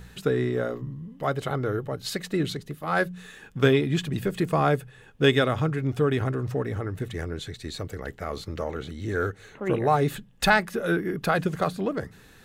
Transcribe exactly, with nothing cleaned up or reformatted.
They, uh, by the time they're what, sixty or sixty-five, they it used to be fifty-five. They get one hundred thirty, one hundred forty, one hundred fifty, one hundred sixty, something like one thousand dollars a year per for year. life, tagged, uh, tied to the cost of living.